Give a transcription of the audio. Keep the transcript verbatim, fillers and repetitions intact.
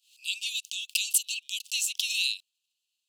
ನಂಗಿವತ್ತು ಕೆಲ್ಸದಲ್ಲಿ ಬಡ್ತಿ ಸಿಕ್ಕಿದೆ.